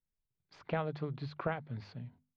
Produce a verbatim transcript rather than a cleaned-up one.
Skeletal discrepancy